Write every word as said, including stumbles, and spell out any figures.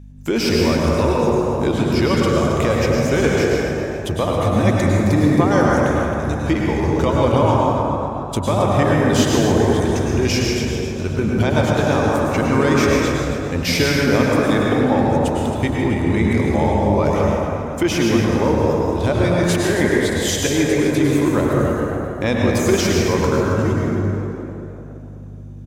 Fishing like a local isn't just about catching fish. It's about connecting with the environment and the people who call it home. It's about hearing the stories and traditions that have been passed down for generations and sharing unforgettable moments with the people you meet along the way. Fishing like a local is having an experience that stays with you forever. And with Fishing Booker, you